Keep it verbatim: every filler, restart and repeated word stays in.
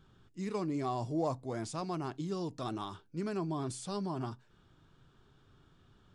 ironiaa huokuen samana iltana, nimenomaan samana